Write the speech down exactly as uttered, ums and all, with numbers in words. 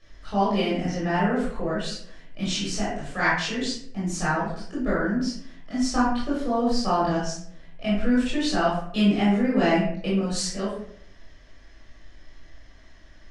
called in as a matter of course, and she set the fractures and salved the burns and stopped the flow of sawdust and proved herself in every way a most skillful